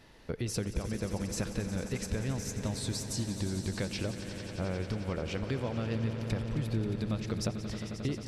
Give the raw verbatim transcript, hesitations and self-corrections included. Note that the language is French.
Et ça lui permet d'avoir une certaine expérience dans ce style de, de catch là. Euh, donc voilà, j'aimerais voir Mariam faire plus de, de matchs comme ça. Et